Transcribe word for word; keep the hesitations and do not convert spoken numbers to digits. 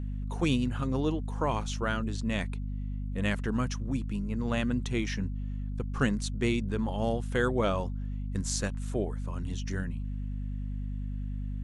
Queen hung a little cross round his neck, and after much weeping and lamentation, the prince bade them all farewell and set forth on his journey.